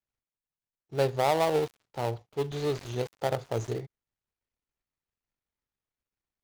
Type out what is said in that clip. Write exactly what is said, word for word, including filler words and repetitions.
Levá-la ao hospital todos os dias para fazer